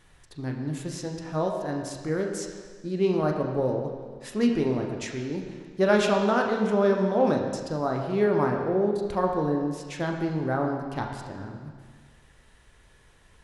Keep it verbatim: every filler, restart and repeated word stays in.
to magnificent health and spirits, eating like a bull, sleeping like a tree, yet I shall not enjoy a moment till I hear my old tarpaulins tramping round the capstan.